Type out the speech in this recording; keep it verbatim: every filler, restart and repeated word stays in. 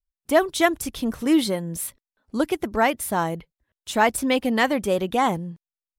Don't jump to conclusions. Look at the bright side. Try to make another date again.